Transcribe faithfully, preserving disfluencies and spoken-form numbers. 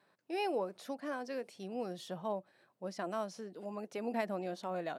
因为我初看到这个题目的时候，我想到的是我们节目开头你有稍微聊